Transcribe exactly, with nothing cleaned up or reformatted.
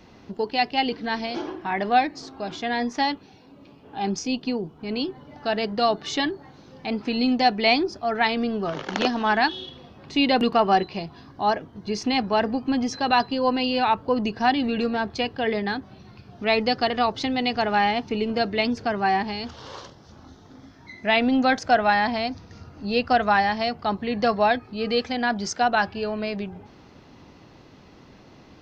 हमको क्या क्या लिखना है, hard words, question answer, MCQ यानी correct the option and filling the blanks और राइमिंग वर्ड। ये हमारा थ्री डब्ल्यू का वर्क है। और जिसने वर्कबुक में जिसका बाकी है वो मैं ये आपको दिखा रही वीडियो में, आप चेक कर लेना। राइट द करेक्ट ऑप्शन मैंने करवाया है, फिलिंग द ब्लैंक्स करवाया है, राइमिंग वर्ड्स करवाया है, ये करवाया है, कंप्लीट द वर्ड ये देख लेना आप। जिसका बाकी है वो मैं